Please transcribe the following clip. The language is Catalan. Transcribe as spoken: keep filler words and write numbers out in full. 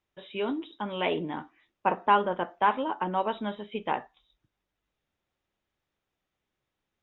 modificacions en l'eina per tal d'adaptar-la a noves necessitats.